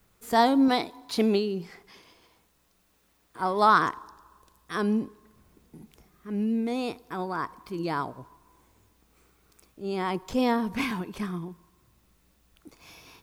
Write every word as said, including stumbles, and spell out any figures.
So much to me, a lot. I'm, I meant a lot to y'all. Yeah, I care about y'all.